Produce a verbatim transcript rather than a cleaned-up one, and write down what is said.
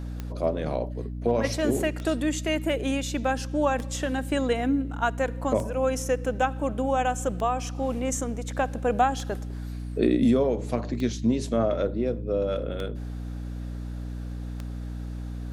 Kanë hapur. Po me qenë se këto dy shtete i ishi bashkuar që në fillim, atër konsideroj se të dakorduara së bashku nisën diçka të përbashkët? Jo, faktikisht nisma rrjedh